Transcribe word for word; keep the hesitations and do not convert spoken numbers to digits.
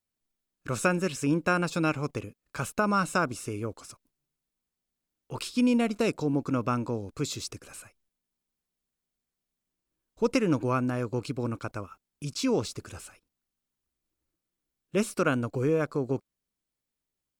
ロサンゼルスインターナショナルホテルカスタマーサービスへようこそ。お聞きになりたい項目の番号をプッシュしてください。ホテルのご案内をご希望の方はいちを押してください。レストランのご予約をご